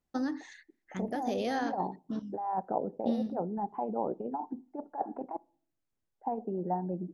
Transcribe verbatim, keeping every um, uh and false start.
hơn á, anh Đúng có rồi, thể có nghĩa uh, là ừ, là cậu sẽ ừ, kiểu như là thay đổi cái góc tiếp cận, cái cách thay vì là mình